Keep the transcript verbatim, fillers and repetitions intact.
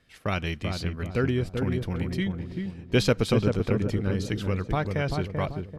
Friday, December thirtieth, twenty twenty-two. This episode of the thirty-two ninety-six Weather Podcast is brought